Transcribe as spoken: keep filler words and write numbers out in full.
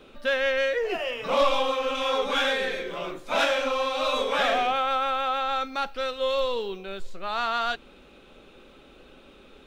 Roll away, roll fail away. Matelot ne sera